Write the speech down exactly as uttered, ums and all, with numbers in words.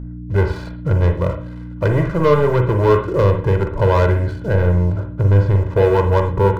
this enigma. Are you familiar with the work of David Paulides and the Missing four one one book